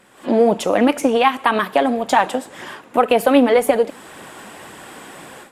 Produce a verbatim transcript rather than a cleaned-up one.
mucho. Él me exigía hasta más que a los muchachos, porque eso mismo, él decía, tú